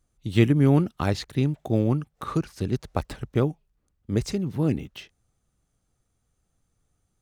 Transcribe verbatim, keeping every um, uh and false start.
ییٚلہ میون ice cream کون کھٕر ژٔلتھ پتھر پیوٚو، مےٚ ژھیٚنۍ وٲنج۔